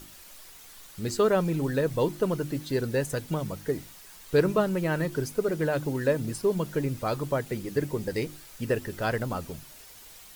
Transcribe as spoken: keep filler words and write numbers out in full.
மிஸோராமில் உள்ள பௌத்த மதத்தைச் சேர்ந்த சக்மா மக்கள் பெரும்பான்மையான கிறிஸ்தவர்களாக உள்ள மிஸோ மக்களின் பாகுபாட்டை எதிர்கொண்டதே இதற்கு காரணமாகும்.